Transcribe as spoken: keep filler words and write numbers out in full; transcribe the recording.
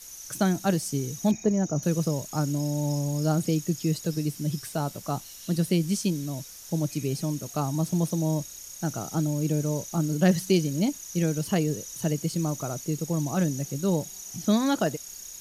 くさんあるし、本当になんかそれこそ、あのー、男性育休取得率の低さとか、女性自身のモチベーションとか、まあ、そもそもなんかあのいろいろあのライフステージにねいろいろ左右されてしまうからっていうところもあるんだけど、その中で